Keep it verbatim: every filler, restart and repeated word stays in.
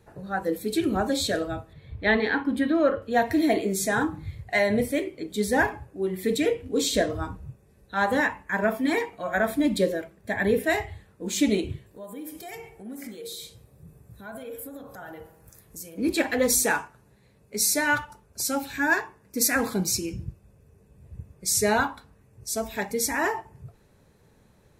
وهذا الفجل وهذا الشلغم. يعني اكو جذور ياكلها الانسان مثل الجزر والفجل والشلغم. هذا عرفنا وعرفنا الجذر تعريفه وشنو وظيفته ومثل ايش. هذا يحفظ الطالب. زين نجي على الساق. الساق صفحة تسعة وخمسين. الساق صفحة تسعة